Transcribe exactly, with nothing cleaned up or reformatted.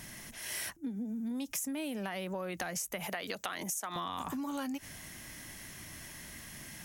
Miksi meillä ei voitaisi tehdä jotain samaa? Kun me ollaan niin...